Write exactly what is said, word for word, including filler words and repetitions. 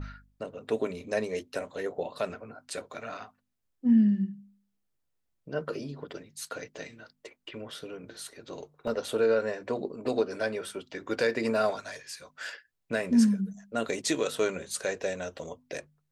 なんかどこに何が行ったのかよくわかんなくなっちゃうから、うん、なんかいいことに使いたいなって気もするんですけど、まだそれがね、どこ、どこで何をするっていう具体的な案はないですよ。ないんですけどね。うん、なんか一部はそういうのに使いたいなと思って、